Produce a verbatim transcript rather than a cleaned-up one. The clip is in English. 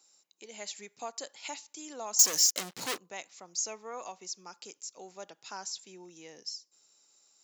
It has reported hefty losses and pulled back from several of its markets over the past few years.